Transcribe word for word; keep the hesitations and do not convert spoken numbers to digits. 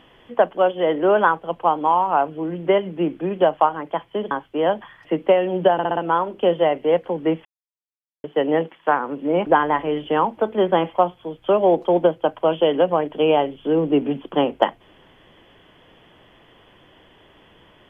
Ce projet-là, l'entrepreneur a voulu dès le début de faire un quartier résidentiel. C'était une demande que j'avais pour des professionnels qui s'en venaient dans la région. Toutes les infrastructures autour de ce projet-là vont être réalisées au début du printemps.